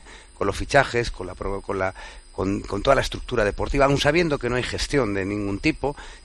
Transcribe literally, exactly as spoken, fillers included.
con los fichajes, con la con la con, con toda la estructura deportiva, aun sabiendo que no hay gestión de ningún tipo,